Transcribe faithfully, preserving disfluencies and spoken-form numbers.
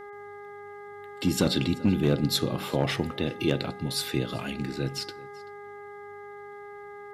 Die Satelliten werden zur Erforschung der Erdatmosphäre eingesetzt.